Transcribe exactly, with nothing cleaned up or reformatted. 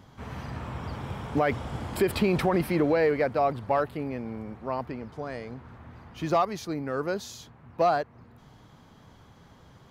like fifteen, twenty feet away, we got dogs barking and romping and playing. She's obviously nervous, but